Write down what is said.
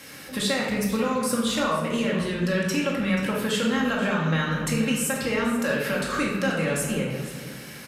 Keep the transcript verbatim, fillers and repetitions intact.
Försäkringsbolag som Köp erbjuder till och med professionella brandmän till vissa klienter för att skydda deras eget.